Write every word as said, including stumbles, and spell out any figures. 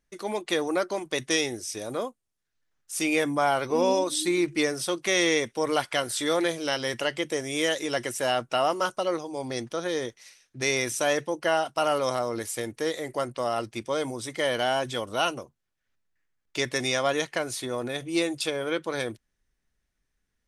como que una competencia, ¿no? Sin embargo, sí, Mm, pienso que por las canciones, la letra que tenía y la que se adaptaba más para los momentos de, de esa época para los adolescentes en cuanto al tipo de música era Giordano, que tenía varias canciones bien chéveres, por ejemplo.